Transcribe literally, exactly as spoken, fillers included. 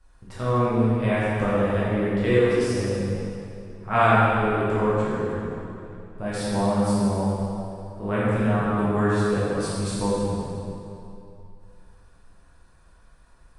tongue hath but a heavier tale to say. I will be tortured by small and small, lengthen out the words that must be spoken.